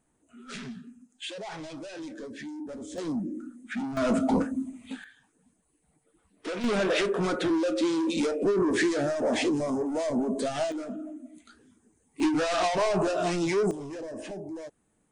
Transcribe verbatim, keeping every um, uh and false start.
شرحنا ذلك في درسين فيما أذكر. تليها الحكمة التي يقول فيها رحمه الله تعالى: إذا أراد أن يظهر فضل